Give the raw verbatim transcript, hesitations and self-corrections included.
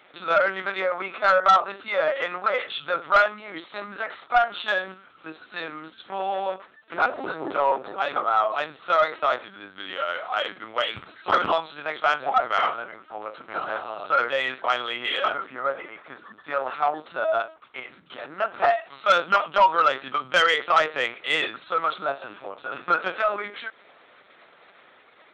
The only video we care about this year, in which the brand new Sims expansion, The Sims four, Cats and Dogs, I come out. I'm so excited for this video. I've been waiting so long for this expansion to come out, and I've been forward to me on it. So today is finally here. I hope you're ready, because Dill Halter is getting a pet. So it's not dog related, but very exciting, is so much less important. But to tell you